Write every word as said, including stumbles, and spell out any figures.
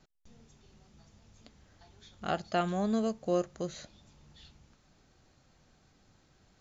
артамонова корпус